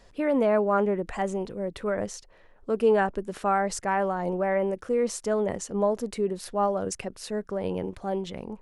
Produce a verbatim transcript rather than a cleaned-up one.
Here and there wandered a peasant or a tourist, looking up at the far skyline where in the clear stillness a multitude of swallows kept circling and plunging.